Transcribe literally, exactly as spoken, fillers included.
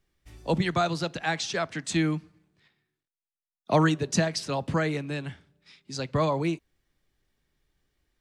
Open your Bibles up to Acts chapter two. I'll read the text and I'll pray, and then he's like, bro, are we...